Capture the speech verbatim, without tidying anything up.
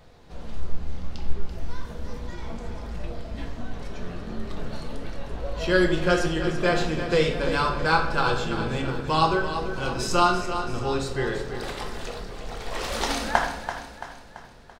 Sherry, because of your confession of faith, I now baptize you in the name of the Father, and of the Son, and the Holy Spirit.